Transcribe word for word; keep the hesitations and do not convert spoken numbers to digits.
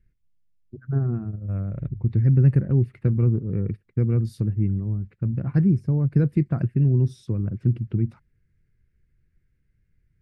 انا كنت بحب اذاكر قوي في كتاب رياض في كتاب رياض الصالحين، اللي هو كتاب حديث، هو كتاب فيه بتاع ألفين ونص ولا ألفين وتلتمية.